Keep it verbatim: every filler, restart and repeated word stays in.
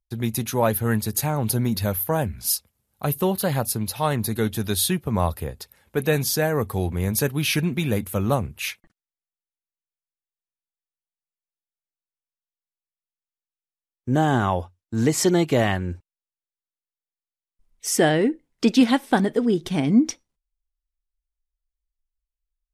me to drive her into town to meet her friends. I thought I had some time to go to the supermarket, but then Sarah called me and said we shouldn't be late for lunch. Now, listen again. So, did you have fun at the weekend?